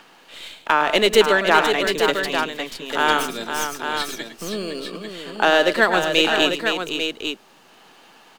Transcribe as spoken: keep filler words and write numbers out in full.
Uh, and it did burn down in nineteen fifteen. Um, um, um, mm, uh, the current one's made eight.